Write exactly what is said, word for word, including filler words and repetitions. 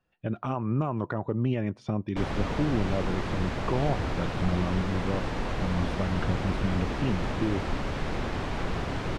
en annan och kanske mer intressant illustration över liksom gapet mellan Moderaterna och Sverigedemokraterna som ändå finns. Det är ju